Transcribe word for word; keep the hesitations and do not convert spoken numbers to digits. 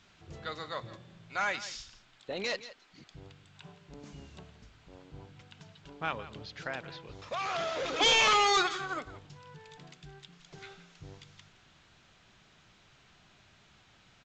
Go, go, go. Nice! Dang it! Wow, it was Travis, wasn't it? Oh!